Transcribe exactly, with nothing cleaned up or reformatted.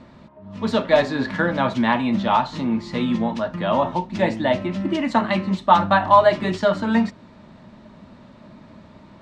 What's up guys, this is Kurt and that was Maddie and Josh singing Say You Won't Let Go. I hope you guys liked it. If you did, it's on iTunes, Spotify, all that good stuff, so links